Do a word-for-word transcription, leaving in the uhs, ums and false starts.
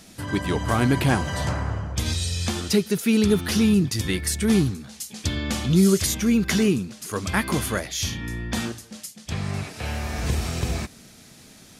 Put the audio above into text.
with your Prime account. Take the feeling of clean to the extreme. New Extreme Clean from Aquafresh.